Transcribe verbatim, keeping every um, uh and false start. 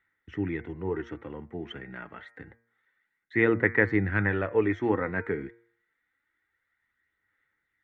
suljetun nuorisotalon puuseinää vasten. Sieltä käsin hänellä oli suora näköyhteys.